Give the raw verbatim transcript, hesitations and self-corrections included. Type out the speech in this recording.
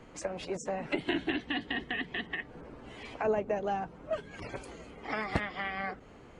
So she said. I like that laugh.